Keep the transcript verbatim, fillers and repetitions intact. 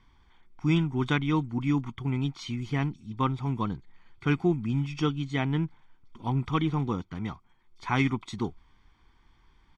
부인 로자리오 무리오 부통령이 지휘한 이번 선거는 결코 민주적이지 않는 엉터리 선거였다며 자유롭지도